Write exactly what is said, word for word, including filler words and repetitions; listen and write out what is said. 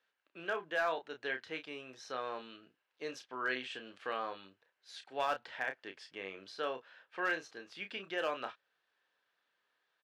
no doubt that they're taking some inspiration from squad tactics games. So, for instance, you can get on the